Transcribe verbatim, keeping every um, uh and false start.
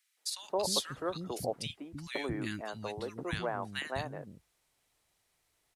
saw a circle of deep blue and the liquid round planet.